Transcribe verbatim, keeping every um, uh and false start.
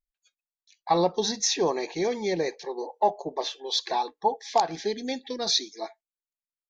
Alla posizione che ogni elettrodo occupa sullo scalpo fa riferimento una sigla.